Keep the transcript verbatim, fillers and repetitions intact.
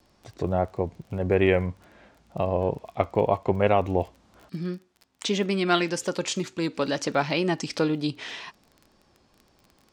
To nejako neberiem uh, ako, ako meradlo. Mm-hmm. Čiže by nemali dostatočný vplyv podľa teba, hej, na týchto ľudí?